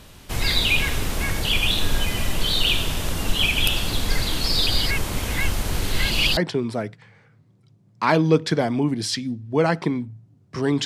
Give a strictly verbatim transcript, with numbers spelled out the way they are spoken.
iTunes, like, I look to that movie to see what I can bring to